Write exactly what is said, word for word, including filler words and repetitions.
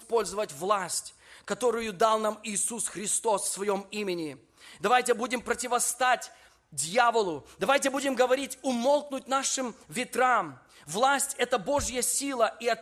использовать власть, которую дал нам Иисус Христос в Своем имени. Давайте будем противостать дьяволу. Давайте будем говорить, умолкнуть нашим ветрам. Власть – это Божья сила, и от